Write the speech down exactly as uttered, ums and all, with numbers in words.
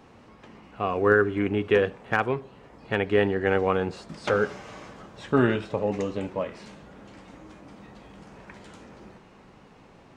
uh, wherever you need to have them. And again, you're going to want to insert screws to hold those in place.